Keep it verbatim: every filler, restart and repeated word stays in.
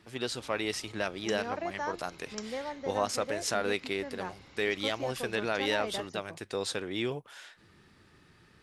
filosofar y decís la vida es lo más importante. Vos vas a pensar de que tenemos, deberíamos defender la vida de absolutamente todo ser vivo